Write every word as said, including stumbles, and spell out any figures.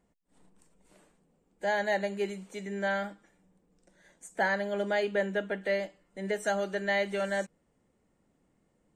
താൻ അലങ്കരിച്ചിരുന്ന സ്ഥാനങ്ങളുമായി ബന്ധപ്പെട്ട് നിന്റെ സഹോദരനായ ജോനാഥാൻ